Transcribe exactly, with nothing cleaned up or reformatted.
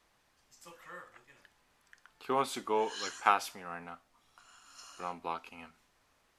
He's still curved, look at him. He wants to go like past me right now. But I'm blocking him.